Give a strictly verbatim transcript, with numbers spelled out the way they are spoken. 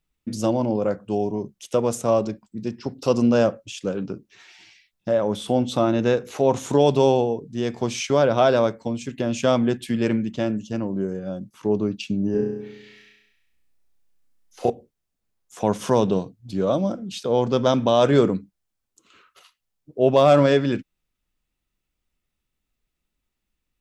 zaman olarak doğru, kitaba sadık, bir de çok tadında yapmışlardı. He, o son sahnede For Frodo diye koşuşu var ya, hala bak konuşurken şu an bile tüylerim diken diken oluyor yani. Frodo için diye. For, for Frodo diyor ama işte orada ben bağırıyorum. O bağırmayabilir.